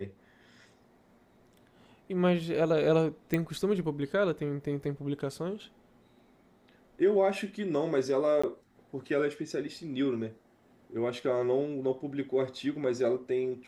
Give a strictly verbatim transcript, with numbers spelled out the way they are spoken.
E, mas ela, ela tem costume de publicar? Ela tem, tem, tem publicações? Eu acho que não, mas ela. Porque ela é especialista em neuro, né? Eu acho que ela não, não publicou artigo, mas ela tem